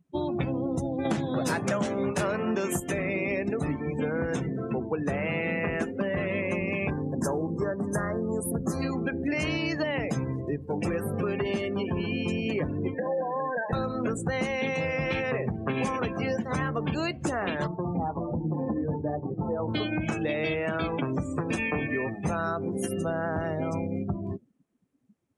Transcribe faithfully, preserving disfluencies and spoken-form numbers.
But I don't understand the reason for we're laughing. I know you're nice, but you'll be pleasing if I whispered in your ear. You don't wanna understand it, you wanna just have a good time. Have a feel that yourself a few laughs, your father smile.